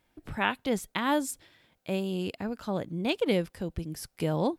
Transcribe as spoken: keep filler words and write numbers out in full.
practice as a, I would call it negative coping skill,